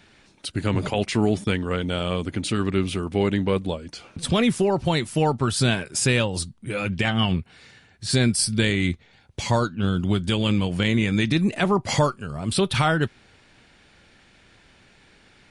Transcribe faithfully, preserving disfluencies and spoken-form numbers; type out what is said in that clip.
It's become a cultural thing right now. The conservatives are avoiding Bud Light. twenty-four point four percent sales uh, down since they partnered with Dylan Mulvaney, and they didn't ever partner. I'm so tired of